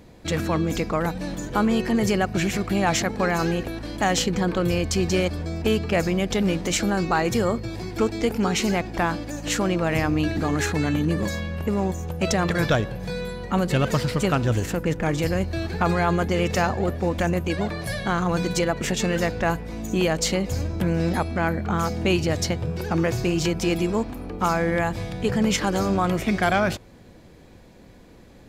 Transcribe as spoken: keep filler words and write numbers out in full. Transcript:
ফরম্যাটে করা। আমি এখানে জেলা প্রশাসক হয়ে আসার পরে আমি সিদ্ধান্ত নিয়েছি যে এই ক্যাবিনেটের নির্দেশনার বাইরেও প্রত্যেক মাসের একটা শনিবারে আমি গণশুনানি নিব এবং এটা আমরা আমাদের জেলা প্রশাসকের কার্যালয়ে আমরা আমাদের এটা ওই পোর্টালে দেব। আমাদের জেলা প্রশাসনের একটা ই আছে, আপনার পেজ আছে, আমরা পেজে দিয়ে দিব। আর এখানে সাধারণ মানুষের কারা